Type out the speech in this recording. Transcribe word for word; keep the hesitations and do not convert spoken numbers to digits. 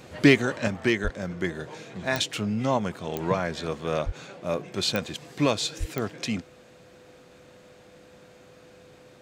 bigger and bigger and bigger. Astronomical rise of uh, uh, percentage, plus thirteen